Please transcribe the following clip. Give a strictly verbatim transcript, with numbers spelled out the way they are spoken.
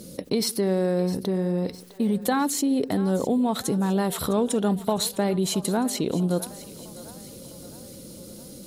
is de, de irritatie en de onmacht in mijn lijf groter dan past bij die situatie. Omdat